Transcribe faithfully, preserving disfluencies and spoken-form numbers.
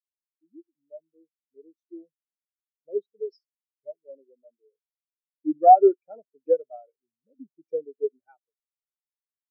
Do you remember middle school? Most of us don't want to remember it. We'd rather kind of forget about it and maybe pretend it didn't happen.